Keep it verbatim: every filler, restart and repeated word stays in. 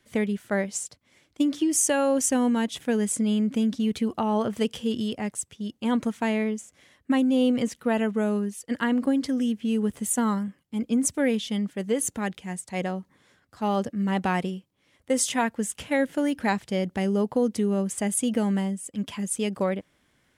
thirty-first. Thank you so, so much for listening. Thank you to all of the K E X P amplifiers. My name is Greta Rose, and I'm going to leave you with a song, an inspiration for this podcast title, called My Body. This track was carefully crafted by local duo Ceci Gomez and Cassia Gordon.